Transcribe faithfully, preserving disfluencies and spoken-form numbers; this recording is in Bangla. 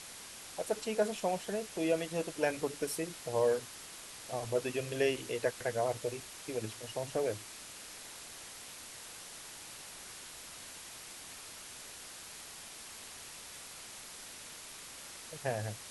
আচ্ছা ঠিক আছে, সমস্যা নেই, তুই আমি যেহেতু প্ল্যান করতেছি, ধর আমরা দুজন মিলেই এই টাকাটা কাভার করি। কি বলিস, কোনো সমস্যা হবে? হ্যাঁ হ্যাঁ।